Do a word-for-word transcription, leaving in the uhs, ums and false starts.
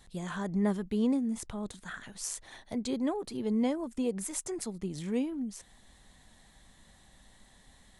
He had never been in this part of the house, and did not even know of the existence of these rooms.